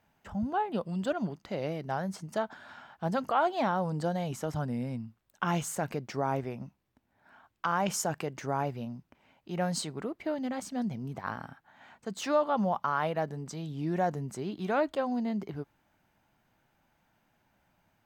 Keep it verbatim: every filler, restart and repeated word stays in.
정말 여 운전을 못해. 나는 진짜 완전 꽝이야 운전에 있어서는. I suck at driving. I suck at driving. 이런 식으로 표현을 하시면 됩니다. 자, 주어가 뭐 I라든지 you라든지 이럴 경우는